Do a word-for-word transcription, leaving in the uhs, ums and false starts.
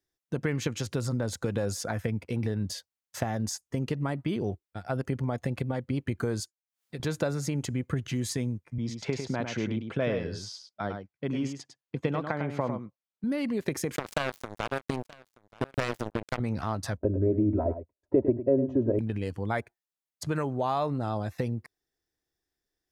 the Premiership just isn't as good as I think England fans think it might be, or other people might think it might be, because it just doesn't seem to be producing these, these test, test match ready players. Like, like at least if they're not coming, coming from, from, maybe with the exception of Farrell, I don't think the players that have been coming out have been really like stepping into the England level. Like, it's been a while now, I think,